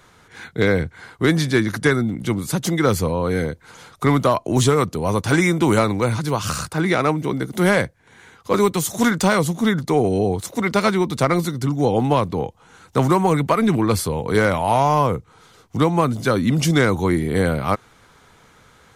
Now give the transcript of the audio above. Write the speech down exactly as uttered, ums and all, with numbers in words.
예. 왠지 이제 그때는 좀 사춘기라서, 예. 그러면 또 오셔요. 또 와서 달리기는 또 왜 하는 거야? 하지 마. 아, 달리기 안 하면 좋은데 또 해. 가지고 또 스쿠리를 타요. 스쿠리를 또. 스쿠리를 타가지고 또 자랑스럽게 들고 와. 엄마가 또. 나 우리 엄마가 그렇게 빠른지 몰랐어. 예. 아, 우리 엄마는 진짜 임춘해요, 거의. 예. 아.